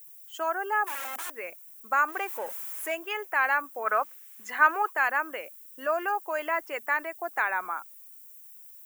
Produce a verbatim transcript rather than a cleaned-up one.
ᱥᱚᱨᱚᱞᱟ ᱨᱮ ᱵᱟᱢᱲᱮ ᱠᱚ ᱥᱮᱸᱜᱮᱞ ᱛᱟᱲᱟᱢ ᱯᱚᱨᱚᱵᱽ ᱡᱷᱟᱹᱢᱩ ᱛᱟᱲᱟᱢ ᱨᱮ ᱞᱚᱞᱚ ᱠᱚᱭᱞᱟ ᱪᱮᱛᱟᱱ ᱨᱮᱠᱚ ᱛᱟᱲᱟᱢᱟ।